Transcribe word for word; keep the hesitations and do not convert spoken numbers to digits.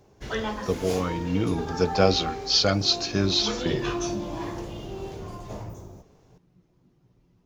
The boy knew the desert sensed his fear.